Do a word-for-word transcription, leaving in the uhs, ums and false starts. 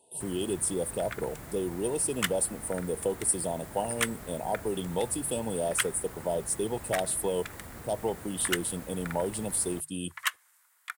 created C F Capital, the real estate investment firm that focuses on acquiring and operating multifamily assets that provide stable cash flow, capital appreciation, and a margin of safety